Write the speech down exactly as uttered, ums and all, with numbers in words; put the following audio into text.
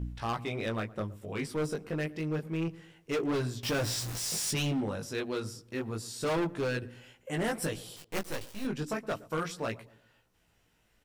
talking and like the voice wasn't connecting with me. It was just seamless. It was it was so good, and that's a it's a huge. It's like the first like